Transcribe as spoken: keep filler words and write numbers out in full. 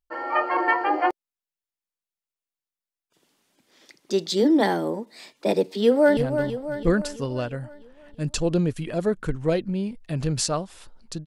Did you know that if you were... Kendall you were, burnt the letter and told him if he ever could write me and himself to